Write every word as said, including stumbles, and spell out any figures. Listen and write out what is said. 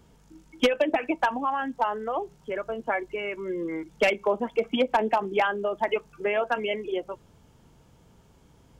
Quiero pensar que estamos avanzando, quiero pensar que, que hay cosas que sí están cambiando. O sea, yo veo también, y eso